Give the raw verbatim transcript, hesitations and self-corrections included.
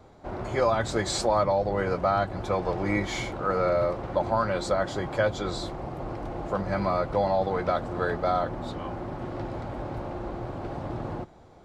he'll actually slide all the way to the back until the leash or the, the harness actually catches from him uh, going all the way back to the very back. So.